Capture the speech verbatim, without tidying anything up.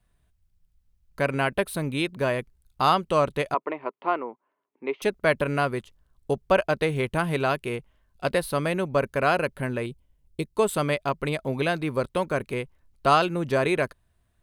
ਕਰਨਾਟਕ ਸੰਗੀਤ ਗਾਇਕ ਆਮ ਤੌਰ 'ਤੇ ਆਪਣੇ ਹੱਥਾਂ ਨੂੰ ਨਿਸ਼ਚਿਤ ਪੈਟਰਨਾਂ ਵਿੱਚ ਉੱਪਰ ਅਤੇ ਹੇਠਾਂ ਹਿਲਾ ਕੇ ਅਤੇ ਸਮੇਂ ਨੂੰ ਬਰਕਰਾਰ ਰੱਖਣ ਲਈ ਇੱਕੋ ਸਮੇਂ ਆਪਣੀਆਂ ਉਂਗਲਾਂ ਦੀ ਵਰਤੋਂ ਕਰਕੇ ਤਾਲ ਨੂੰ ਜਾਰੀ ਰੱਖ।